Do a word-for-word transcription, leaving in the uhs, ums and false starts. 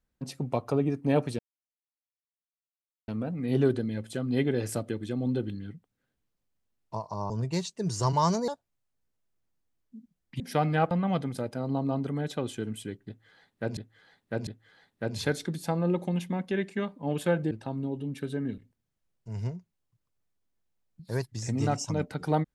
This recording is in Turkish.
Çıkıp bakkala gidip ne yapacağım ben? Neyle ödeme yapacağım? Neye göre hesap yapacağım? Onu da bilmiyorum. Aa, onu geçtim. Zamanını yap. Şu an ne yaptığını anlamadım zaten. Anlamlandırmaya çalışıyorum sürekli. Ya, ya, ya dışarı çıkıp insanlarla konuşmak gerekiyor ama bu sefer değil. Tam ne olduğunu çözemiyorum. Hı hı. Evet, bizi Senin deli aklına sanıyor. takılan